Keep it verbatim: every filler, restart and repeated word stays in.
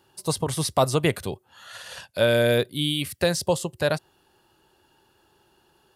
to po prostu spadł z obiektu. I w ten sposób teraz